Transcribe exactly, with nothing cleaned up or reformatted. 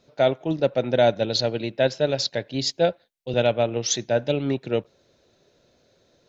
El càlcul dependrà de les habilitats de l'escaquista o de la velocitat del microprocessador.